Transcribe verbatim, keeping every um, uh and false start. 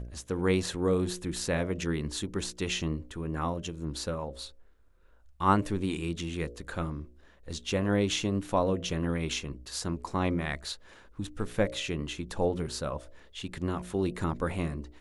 as the race rose through savagery and superstition to a knowledge of themselves, on through the ages yet to come, as generation followed generation to some climax whose perfection, she told herself, she could not fully comprehend